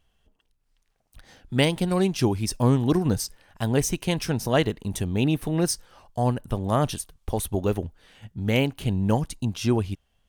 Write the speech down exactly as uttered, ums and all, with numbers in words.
Man cannot enjoy his own littleness unless he can translate it into meaningfulness on the largest possible level. Man cannot enjoy his